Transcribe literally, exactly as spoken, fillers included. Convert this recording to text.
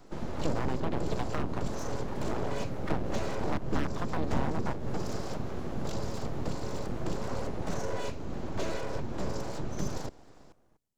อยู่อะไรก็เดี๋ยวจะมาตามกันแบบตามเข้าไปแล้วแล้วแบบ